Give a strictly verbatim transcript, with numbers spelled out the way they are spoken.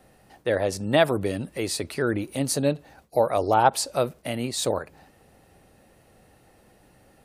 There has never been a security incident or a lapse of any sort.